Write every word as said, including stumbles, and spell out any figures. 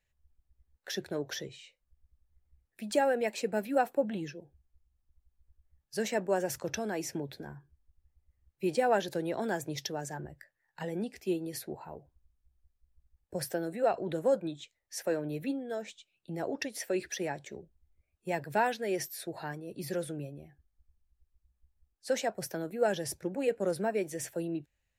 krzyknął Krzyś. Widziałem, jak się bawiła w pobliżu. Zosia była zaskoczona i smutna. Wiedziała, że to nie ona zniszczyła zamek, ale nikt jej nie słuchał. Postanowiła udowodnić swoją niewinność i nauczyć swoich przyjaciół, jak ważne jest słuchanie i zrozumienie. Zosia postanowiła, że spróbuje porozmawiać ze swoimi